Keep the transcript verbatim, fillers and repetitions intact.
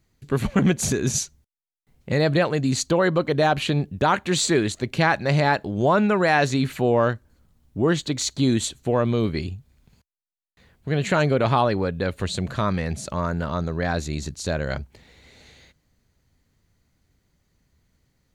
performances. And evidently the storybook adaptation, Doctor Seuss, The Cat in the Hat, won the Razzie for Worst Excuse for a Movie. We're going to try and go to Hollywood uh, for some comments on, on the Razzies, et cetera.